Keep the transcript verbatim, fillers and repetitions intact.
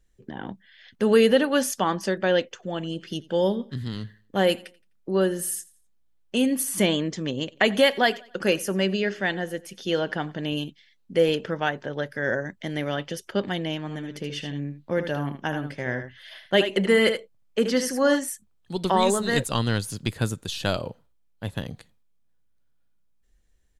now. The way that it was sponsored by like twenty people, mm-hmm. like was insane to me. I get like, okay, so maybe your friend has a tequila company, they provide the liquor, and they were like, just put my name on the invitation or don't, I don't care. Like the, it just was. Well, the reason it's on there is because of the show, I think.